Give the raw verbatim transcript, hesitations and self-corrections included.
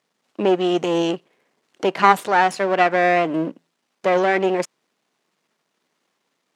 maybe they they cost less or whatever, and they're learning or